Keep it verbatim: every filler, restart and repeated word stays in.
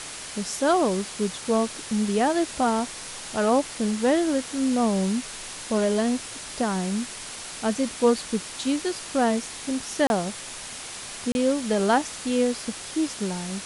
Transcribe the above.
The souls which walk in the other path are often very little known for a length of time, as it was with Jesus Christ himself, till the last years of his life.